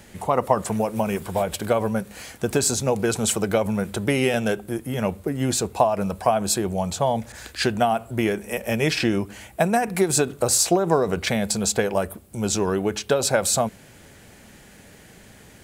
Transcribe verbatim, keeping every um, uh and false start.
quite apart from what money it provides to government, that this is no business for the government to be in, that, you know, use of pot in the privacy of one's home should not be a, an issue. And that gives it a sliver of a chance in a state like Missouri, which does have some